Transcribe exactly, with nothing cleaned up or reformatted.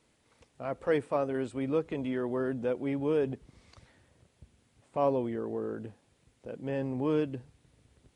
I pray, Father, as we look into your word, that we would follow your word, that men would